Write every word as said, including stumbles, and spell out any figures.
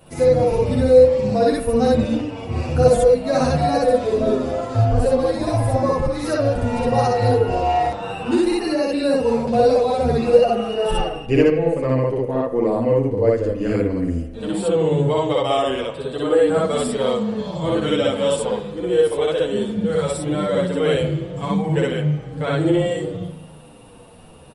Diremo fana ma to kwa ko la amadu baba jabi ya le mami nimso ba ba ba ya jamai na basira on de la façon ni fata ni no asmina ga jamai amu debe ka ni